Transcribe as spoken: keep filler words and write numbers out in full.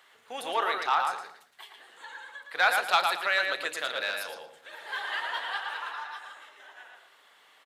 Who's ordering toxic? Could I have some toxic crayons? My kid's kind of an asshole.